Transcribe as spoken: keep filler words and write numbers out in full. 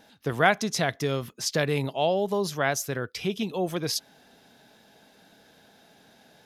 the rat detective studying all those rats that are taking over the